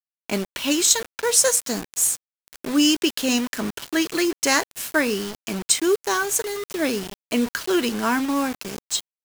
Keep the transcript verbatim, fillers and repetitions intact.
and patient persistence, we became completely debt-free in two thousand three, including our mortgage.